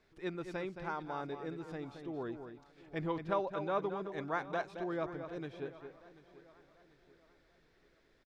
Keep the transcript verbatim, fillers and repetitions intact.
in the same timeline and in the same story. And he'll tell another one and wrap that story up and finish it.